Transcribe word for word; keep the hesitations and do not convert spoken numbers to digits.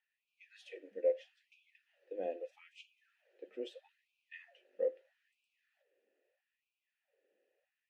He was student productions include The Man with Five Children, The Crucible, and Rope.